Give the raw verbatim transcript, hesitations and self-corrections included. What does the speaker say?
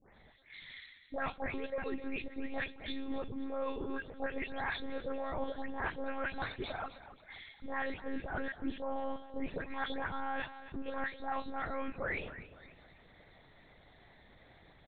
That is these other people, we should have God, we ourselves our own free.